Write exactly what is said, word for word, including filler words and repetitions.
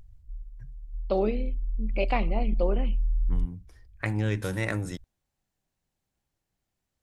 Tối, cái cảnh đây, tối đây. Ừ. Anh ơi tối nay ăn gì?